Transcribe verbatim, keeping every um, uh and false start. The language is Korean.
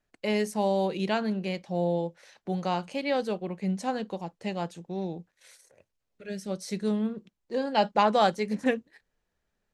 에서 일하는 게 더 뭔가 캐리어적으로 괜찮을 것 같아 가지고 그래서 지금은 나 나도 아직은